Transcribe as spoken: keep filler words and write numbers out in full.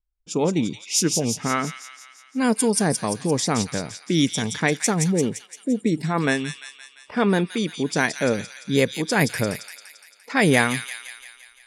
着礼侍奉他。那坐在宝座上的必展开帐幕，覆庇他们，他们必不再饿，也不再渴。太阳、